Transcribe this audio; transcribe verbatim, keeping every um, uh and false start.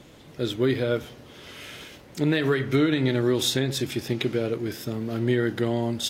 as we have. And they're rebooting in a real sense, if you think about it, with um, O'Meara gone,